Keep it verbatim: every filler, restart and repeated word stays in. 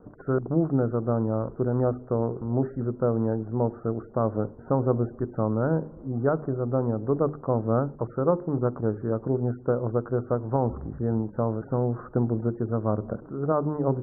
Czy główne zadania, które miasto musi wypełniać z mocy ustawy, są zabezpieczone i jakie zadania dodatkowe o szerokim zakresie, jak również te o zakresach wąskich, dzielnicowych, są w tym budżecie zawarte. Radni od